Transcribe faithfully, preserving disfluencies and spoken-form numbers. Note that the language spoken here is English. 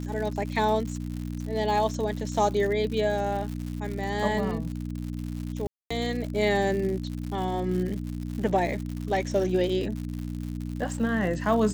I don't know if that counts. And then I also went to Saudi Arabia, Oman, oh, wow. Jordan, and um, Dubai, like so the U A E. That's nice. How was